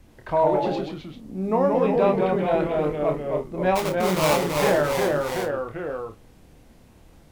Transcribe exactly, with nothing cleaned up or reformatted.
call, which is, which is normally done between the male and female pair.